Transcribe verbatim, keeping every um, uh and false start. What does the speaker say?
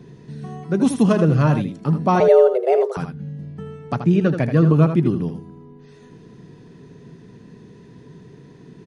Nagustuhan ng hari ang payo ni Memucan, pati ng kanyang mga pinuno.